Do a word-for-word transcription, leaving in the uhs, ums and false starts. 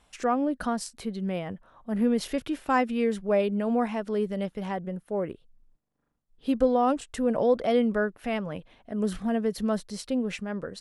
strongly constituted man, on whom his fifty-five years weighed no more heavily than if it had been forty. He belonged to an old Edinburgh family, and was one of its most distinguished members.